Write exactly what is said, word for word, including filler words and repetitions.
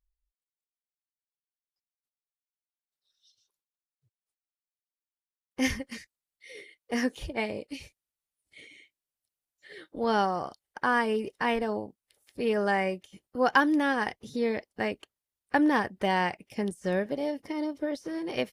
Okay. Well, I I don't feel like, well, I'm not here like I'm not that conservative kind of person. If